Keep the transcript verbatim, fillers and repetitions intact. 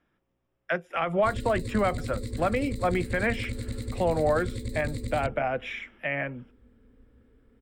That's, I've watched like two episodes. Let me let me finish Clone Wars and Bad Batch and